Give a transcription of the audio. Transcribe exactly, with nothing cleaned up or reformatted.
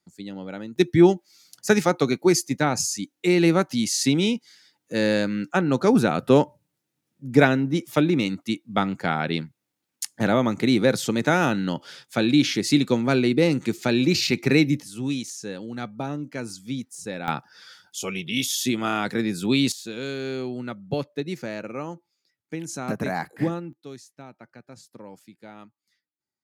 finiamo veramente più. Sta di fatto che questi tassi elevatissimi ehm, hanno causato grandi fallimenti bancari. Eravamo anche lì, verso metà anno, fallisce Silicon Valley Bank, fallisce Credit Suisse, una banca svizzera, solidissima Credit Suisse, eh, una botte di ferro. Pensate quanto è stata catastrofica